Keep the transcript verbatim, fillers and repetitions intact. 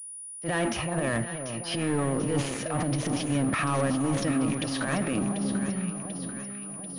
Did I tether to this authenticity and power and wisdom that you're describing?